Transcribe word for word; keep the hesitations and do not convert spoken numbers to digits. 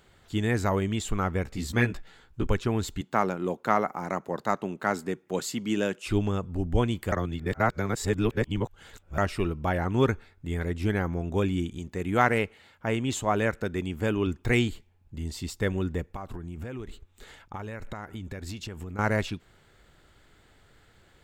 Chinezii au emis un avertisment după ce un spital local a raportat un caz de posibilă ciumă bubonică rondiderată în sedlul de Nimo. Orașul Baianur, din regiunea Mongoliei interioare, a emis o alertă de nivelul trei din sistemul de patru niveluri. Alerta interzice vânarea și